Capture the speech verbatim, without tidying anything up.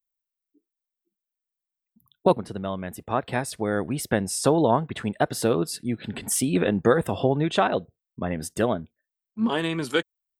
Welcome to the Melomancy Podcast, where we spend so long between episodes you can conceive and birth a whole new child. My name is Dylan. My name is Vic.